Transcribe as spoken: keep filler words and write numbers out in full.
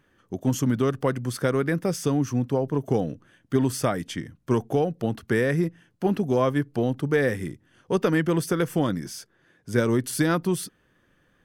O consumidor pode buscar orientação junto ao Procon, pelo site procon ponto p r ponto gov ponto b r ou também pelos telefones zero oitocentos,